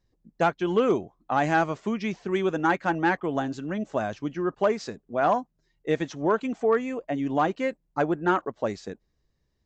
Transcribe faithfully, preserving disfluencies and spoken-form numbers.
Doctor Liu, I have a Fuji three with a Nikon macro lens and ring flash. Would you replace it? Well, if it's working for you and you like it, I would not replace it.